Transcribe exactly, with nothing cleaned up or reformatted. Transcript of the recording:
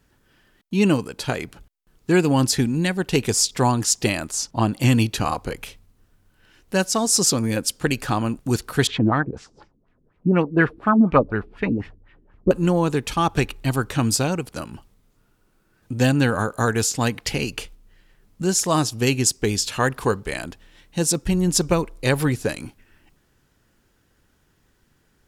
You know the type. They're the ones who never take a strong stance on any topic. That's also something that's pretty common with Christian artists. You know, they're firm about their faith, but no other topic ever comes out of them. Then there are artists like Take. This Las Vegas-based hardcore band has opinions about everything.